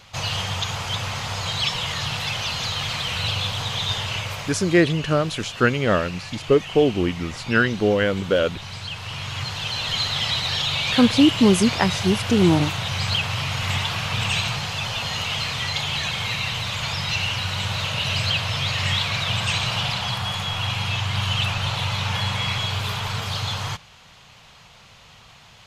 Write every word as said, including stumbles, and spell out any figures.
Disengaging Tom's restraining arms, he spoke coldly to the sneering boy on the bed. Complete Musikarchiv Demo.